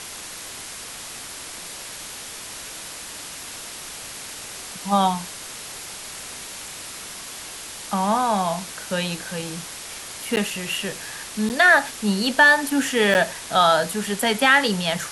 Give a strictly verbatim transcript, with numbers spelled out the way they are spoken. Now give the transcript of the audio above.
哦哦，可以可以，确实是。嗯，那你一般就是呃，就是在家里面。